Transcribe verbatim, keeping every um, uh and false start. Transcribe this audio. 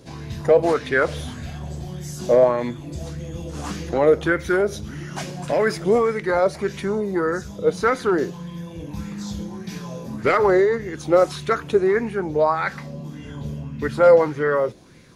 couple of tips. Um, one of the tips is always glue the gasket to your accessory. That way it's not stuck to the engine block, which that one's there.